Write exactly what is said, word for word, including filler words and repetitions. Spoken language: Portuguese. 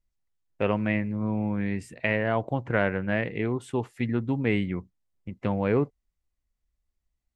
Pelo menos é ao contrário, né? Eu sou filho do meio. Então eu